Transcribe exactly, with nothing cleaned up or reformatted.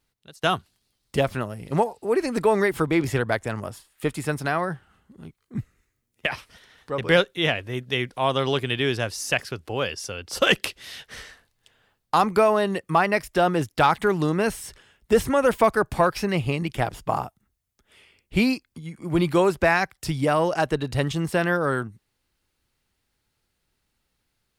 That's dumb. Definitely. And what what do you think the going rate for a babysitter back then was? fifty cents an hour? Like, yeah. Probably. They barely, yeah, they, they all they're looking to do is have sex with boys. So it's like... I'm going, my next dumb is Doctor Loomis. This motherfucker parks in a handicap spot. He, you, when he goes back to yell at the detention center or...